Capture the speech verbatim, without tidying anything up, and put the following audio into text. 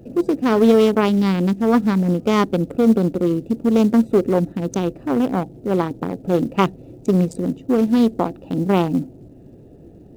ผู้สื่อข่าว วี โอ เอ รายงานนะคะว่าฮาร์โมนิก้าเป็นเครื่องดนตรีที่ผู้เล่นต้องสูดลมหายใจเข้าและออกเวลาเป่าเพลงค่ะจึงมีส่วนช่วยให้ปอดแข็งแรง